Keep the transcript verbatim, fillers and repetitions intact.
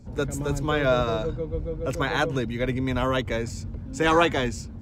That's Come that's on, my uh go, go, go, go, go, that's my ad lib. You gotta give me an all right, guys. Say all right, guys.